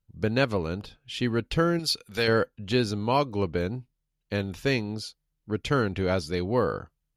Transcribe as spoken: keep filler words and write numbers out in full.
benevolent, she returns their gizmoglobin, and things return to as they were.